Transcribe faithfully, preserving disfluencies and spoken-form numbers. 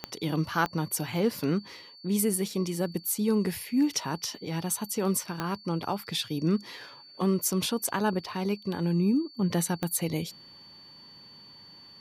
ihrem Partner zu helfen. Wie sie sich in dieser Beziehung gefühlt hat, ja, das hat sie uns verraten und aufgeschrieben. Und zum Schutz aller Beteiligten anonym, und deshalb erzähle ich.